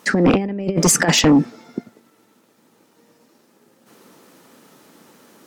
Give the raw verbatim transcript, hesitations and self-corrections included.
to an animated discussion.